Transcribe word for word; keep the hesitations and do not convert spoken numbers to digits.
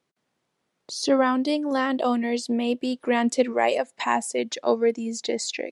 Surrounding landowners may be granted right of passage over these districts.